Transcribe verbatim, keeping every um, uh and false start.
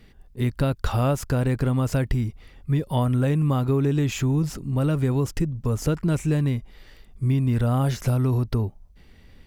एका खास कार्यक्रमासाठी मी ऑनलाइन मागवलेले शूज मला व्यवस्थित बसत नसल्याने मी निराश झालो होतो.